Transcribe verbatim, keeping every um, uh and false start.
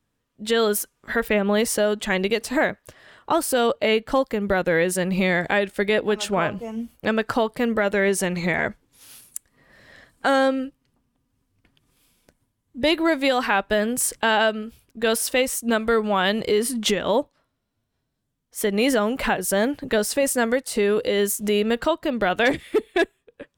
Jill is her family, so trying to get to her. Also, a Culkin brother is in here. I'd forget which one. Culkin. A McCulkin brother is in here. Um, big reveal happens. Um, Ghostface number one is Jill, Sydney's own cousin. Ghostface number two is the McCulkin brother.